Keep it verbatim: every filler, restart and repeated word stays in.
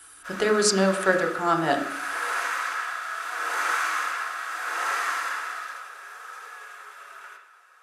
But there was no further comment.